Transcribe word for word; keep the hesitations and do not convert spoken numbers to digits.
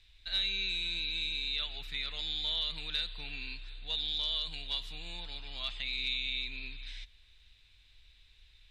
أن يغفر الله لكم والله غفور رحيم.